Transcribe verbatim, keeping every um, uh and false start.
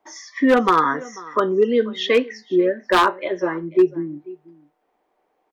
Für Maß von William Shakespeare gab er sein Debüt.